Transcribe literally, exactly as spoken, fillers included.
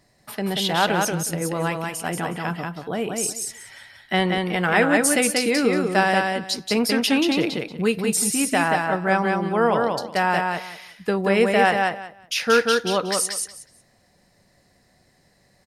in the, in shadows, the shadows and say, well, well I guess I don't, I don't have a place. And, and, and, and I would, I would say, say too, that, that things, things are changing. changing. We, we can, can see that around, around the world, world that the way, the way that church looks